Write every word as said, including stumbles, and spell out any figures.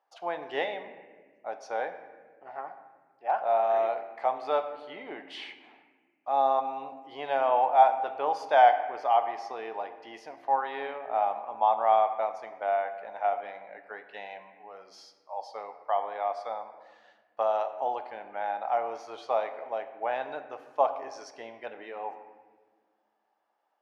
win game, I'd say. Uh-huh. Yeah. Uh, comes up huge. Um, you know, uh, the Bill stack was obviously like decent for you. Um, Amon-Ra bouncing back and having a great game was also probably awesome. But Oluokun, man, I was just like, like, when the fuck is this game gonna be over?